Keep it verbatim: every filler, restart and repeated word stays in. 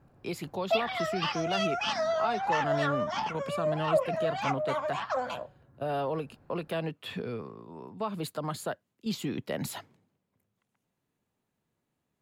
esikoislapsi syntyi lähiaikoina, niin Roope Salminen oli sitten kertonut, että ö, oli, oli käynyt ö, vahvistamassa isyytensä.